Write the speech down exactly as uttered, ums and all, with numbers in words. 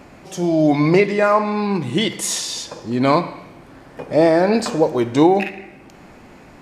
to medium heat, you know. And what we do,